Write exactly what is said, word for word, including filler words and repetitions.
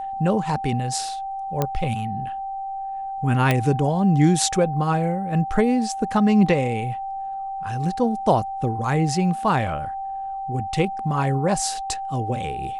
no happiness or pain. When I the dawn used to admire and praise the coming day, I little thought the rising fire would take my rest away.